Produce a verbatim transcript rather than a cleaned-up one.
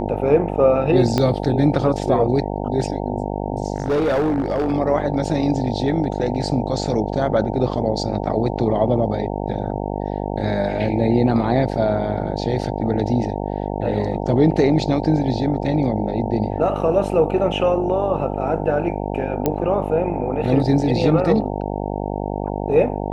انت فاهم؟ فهي دي بالظبط، اللي انت خلاص الرياضه. اتعودت جسمك. زي اول اول مره واحد مثلا ينزل الجيم بتلاقي جسمه مكسر وبتاع، بعد كده خلاص انا اتعودت والعضله بقت آه، لينه معايا، فشايفها بتبقى لذيذه. آه، ايوه. طب انت ايه، مش ناوي تنزل الجيم تاني ولا ايه الدنيا؟ لا خلاص، لو كده ان شاء الله هبقى اعدي عليك بكره، فاهم، ونخرب ناوي تنزل الدنيا الجيم بقى تاني؟ و... ايه.